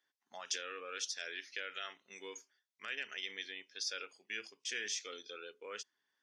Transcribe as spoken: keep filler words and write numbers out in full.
ماجرا رو براش تعریف کردم. اون گفت مریم اگه میدونی پسر خوبیه خب چه اشکالی داره باش